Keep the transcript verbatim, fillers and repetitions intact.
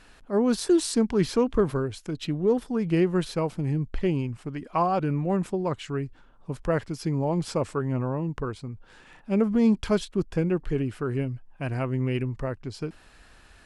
Or was Sue simply so perverse that she willfully gave herself and him pain for the odd and mournful luxury of practicing long-suffering on her own person, and of being touched with tender pity for him at having made him practice it?